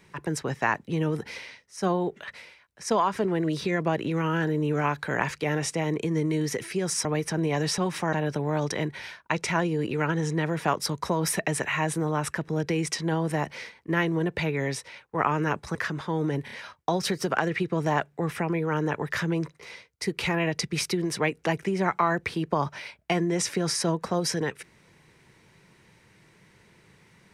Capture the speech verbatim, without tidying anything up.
happens with that, you know. So so often when we hear about Iran and Iraq or Afghanistan in the news, it feels so it's on the other so far out of the world. And I tell you, Iran has never felt so close as it has in the last couple of days to know that nine Winnipeggers were on that plane come home, and all sorts of other people that were from Iran that were coming to Canada to be students, right? Like, these are our people, and this feels so close, and it